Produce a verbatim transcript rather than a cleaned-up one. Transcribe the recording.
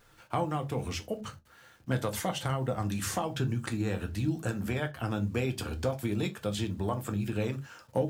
Hou nou toch eens op met dat vasthouden aan die foute nucleaire deal en werk aan een betere. Dat wil ik, dat is in het belang van iedereen, ook